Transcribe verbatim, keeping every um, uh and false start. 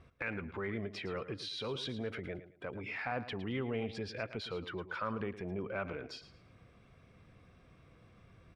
and the Brady material is so significant that we had to rearrange this episode to accommodate the new evidence.